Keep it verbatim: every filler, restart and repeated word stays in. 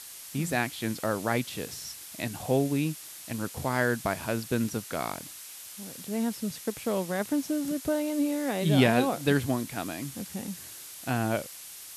These actions are righteous and holy and required by husbands of God. Do they have some scriptural references they're putting in here? I don't yeah, know. There's one coming. Okay. Uh,